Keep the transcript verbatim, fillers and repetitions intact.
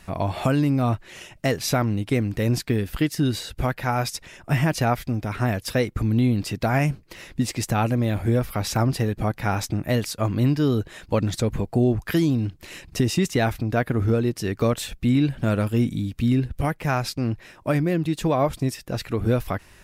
og holdninger, alt sammen igennem Danske Fritidspodcast. Og her til aften, der har jeg tre på menuen til dig. Vi skal starte med at høre fra samtalepodcasten Alt om Intet, hvor den står på god grin. Til sidst i aften, der kan du høre lidt godt bilnørderi i bilpodcasten. Og imellem de to afsnit, der skal du høre fra